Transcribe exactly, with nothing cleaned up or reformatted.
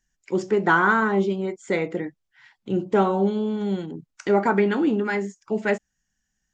hospedagem, etcétera. Então, eu acabei não indo, mas confesso